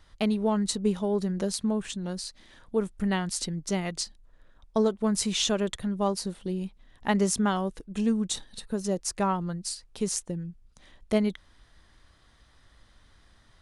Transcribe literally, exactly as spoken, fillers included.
Anyone to behold him thus motionless would have pronounced him dead. All at once he shuddered convulsively, and his mouth, glued to Cosette's garments, kissed them. Then it